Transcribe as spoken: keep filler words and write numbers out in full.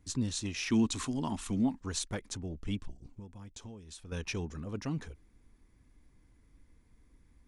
Business is sure to fall off, for what respectable people will buy toys for their children of a drunkard?